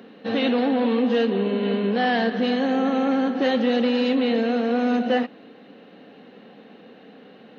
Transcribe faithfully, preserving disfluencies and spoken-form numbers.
يدخلهم جنات تجري من تحتها